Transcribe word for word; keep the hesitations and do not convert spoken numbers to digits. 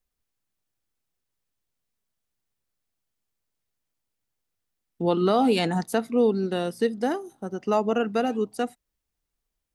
والله يعني هتسافروا الصيف ده، هتطلعوا برا البلد وتسافروا؟